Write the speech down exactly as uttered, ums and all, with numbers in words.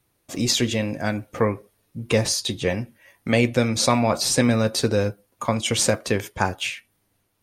Estrogen and progestogen made them somewhat similar to the contraceptive patch.